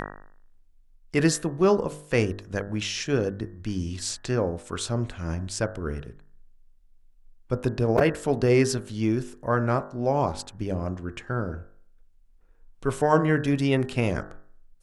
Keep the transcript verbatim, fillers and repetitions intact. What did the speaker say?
It is the will of fate that we should be still for some time separated. But the delightful days of youth are not lost beyond return. Perform your duty in camp,